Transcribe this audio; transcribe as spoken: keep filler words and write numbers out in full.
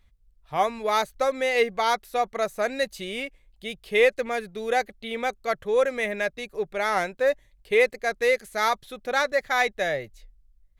हम वास्तवमे एहि बातसँ प्रसन्न छी कि खेत मजदूरक टीमक कठोर मेहनतिक उपरान्त खेत कतेक साफ सुथरा देखाइत अछि।